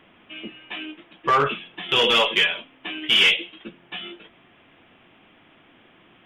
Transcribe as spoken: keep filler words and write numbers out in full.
First Philadelphia, P A.